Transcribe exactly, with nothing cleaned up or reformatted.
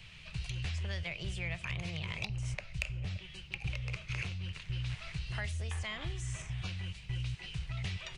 so that they're easier to find in the end. Parsley stems.